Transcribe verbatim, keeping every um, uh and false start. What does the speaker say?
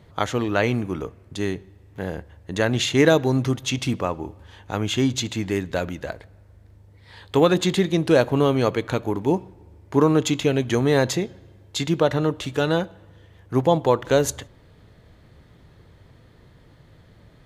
আসল লাইনগুলো যে জানি সেরা বন্ধুর চিঠি পাবো, আমি সেই চিঠিদের দাবিদার। তোমাদের চিঠির কিন্তু এখনও আমি অপেক্ষা করব। পুরনো চিঠি অনেক জমে আছে। চিঠি পাঠানোর ঠিকানা রূপম পডকাস্ট